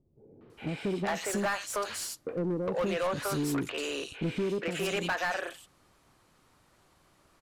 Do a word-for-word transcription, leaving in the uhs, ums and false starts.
hacer gastos onerosos porque prefiere pagar